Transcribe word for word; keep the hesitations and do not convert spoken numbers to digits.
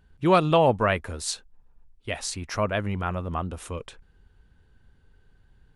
You are lawbreakers. Yes, he trod every man of them under foot.